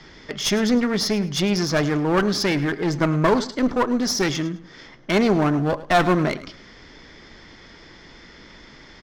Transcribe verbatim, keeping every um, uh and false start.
that choosing to receive Jesus as your Lord and Savior is the most important decision anyone will ever make.